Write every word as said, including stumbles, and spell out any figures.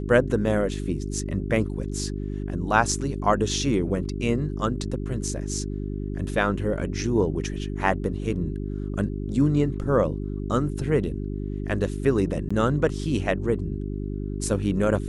spread the marriage feasts and banquets, and lastly Ardashir went in unto the princess, and found her a jewel which had been hidden, an union pearl unthridden, and a filly that none but he had ridden. So he notified